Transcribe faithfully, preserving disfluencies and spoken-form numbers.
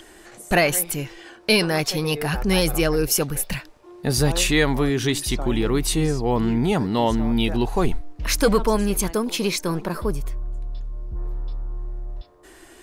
Прости. Иначе никак, но я сделаю все быстро. Зачем вы жестикулируете? Он нем, но он не глухой. Чтобы помнить о том, через что он проходит.